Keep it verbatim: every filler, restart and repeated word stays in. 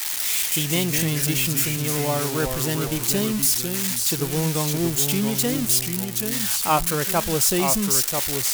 He then transitioned from the Illawarra representative teams to the Wollongong Wolves junior teams. After a couple of seasons,